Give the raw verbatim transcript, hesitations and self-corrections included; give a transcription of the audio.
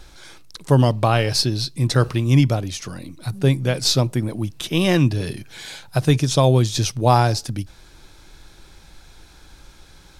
from our biases interpreting anybody's dream. I think that's something that we can do. I think it's always just wise to be